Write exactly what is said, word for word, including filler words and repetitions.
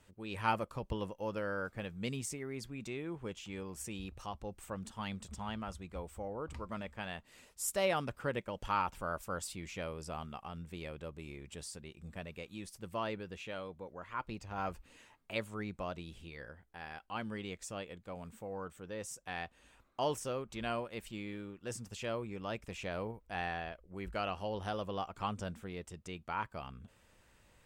We have a couple of other kind of mini-series we do, which you'll see pop up from time to time as we go forward. We're going to kind of stay on the critical path for our first few shows on, on V O W, just so that you can kind of get used to the vibe of the show. But we're happy to have everybody here. Uh, I'm really excited going forward for this. Uh, Also, do you know, if you listen to the show, you like the show, uh, we've got a whole hell of a lot of content for you to dig back on.